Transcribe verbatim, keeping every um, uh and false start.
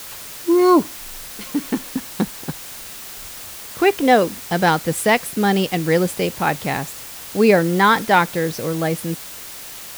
Woo! Quick note about the Sex, Money, and Real Estate podcast. We are not doctors or licensed